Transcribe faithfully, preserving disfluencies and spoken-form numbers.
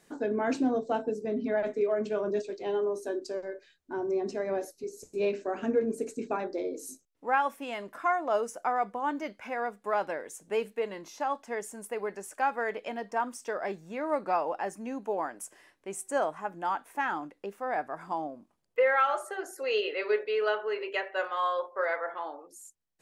The marshmallow fluff has been here at the Orangeville and District Animal Center, um, the Ontario S P C A, for one hundred sixty-five days. Ralphie and Carlos are a bonded pair of brothers. They've been in shelter since they were discovered in a dumpster a year ago as newborns. They still have not found a forever home. They're all so sweet. It would be lovely to get them all forever homes.